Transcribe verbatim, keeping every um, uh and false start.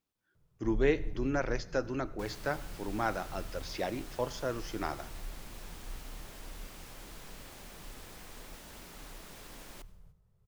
Prové d'una resta d'una cuesta formada al Terciari força erosionada.